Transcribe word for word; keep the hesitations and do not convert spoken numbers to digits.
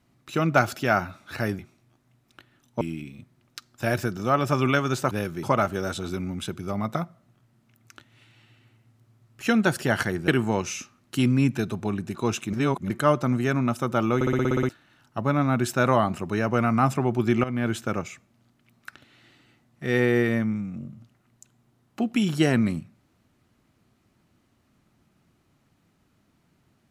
Ποιον τα αυτιά, Χάιδη. Θα έρθετε εδώ, αλλά θα δουλεύετε στα χωράφια, δεν σας δίνουμε εμείς επιδόματα. Ποιον τα αυτιά, Χάιδη. Ακριβώς κινείται το πολιτικό σκηνικό, ειδικά όταν βγαίνουν αυτά τα λόγια από έναν αριστερό άνθρωπο ή από έναν άνθρωπο που δηλώνει αριστερός. Ε, πού πηγαίνει